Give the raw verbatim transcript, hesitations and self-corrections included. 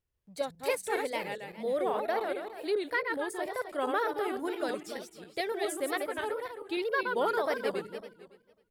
ଯଥେଷ୍ଟ ହେଲାଣି! ମୋର ଅର୍ଡରରେ ଫ୍ଲିପ୍‌କାର୍ଟ ମୋ ସହିତ କ୍ରମାଗତ ଭୁଲ୍ କରିଛି, ତେଣୁ ମୁଁ ସେମାନଙ୍କ ଠାରୁ କିଣିବା ବନ୍ଦ କରିଦେବି।